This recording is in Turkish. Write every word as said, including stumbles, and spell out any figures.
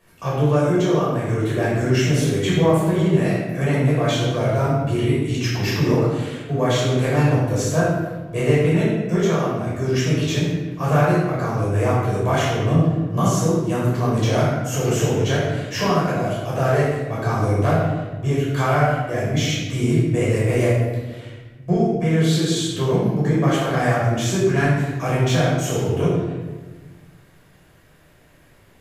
Abdullah Öcalan'la yürütülen görüşme süreci bu hafta yine önemli başlıklardan biri, hiç kuşku yok. Bu başlığın temel noktası da B D P'nin Öcalan'la görüşmek için Adalet Bakanlığı'na yaptığı başvurunun nasıl yanıtlanacağı sorusu olacak. Şu ana kadar Adalet Bakanlığı'ndan bir karar gelmiş değil B D P'ye. Bu belirsiz durum bugün Başbakan Yardımcısı Bülent Arınç'a soruldu.